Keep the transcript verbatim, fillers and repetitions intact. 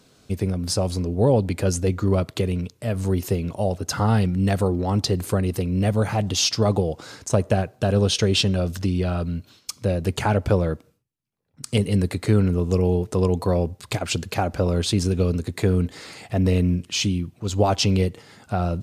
anything of themselves in the world because they grew up getting everything all the time, never wanted for anything, never had to struggle. It's like that that illustration of the um, the the caterpillar in, in the cocoon, and the little the little girl captured the caterpillar, sees it go in the cocoon, and then she was watching it uh,